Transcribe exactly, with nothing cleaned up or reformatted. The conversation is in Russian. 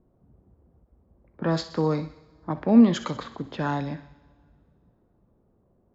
простой а помнишь как скучали